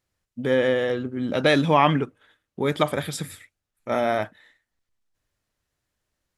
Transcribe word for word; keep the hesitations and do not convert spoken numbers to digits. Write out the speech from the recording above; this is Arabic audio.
ب- بالاداء اللي هو عامله، ويطلع في الاخر صفر. ف